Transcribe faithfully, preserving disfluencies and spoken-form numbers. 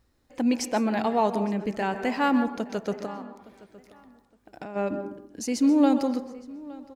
että miksi tämmöinen avautuminen pitää tehdä, mutta että, tota, ö, siis mulle on tullut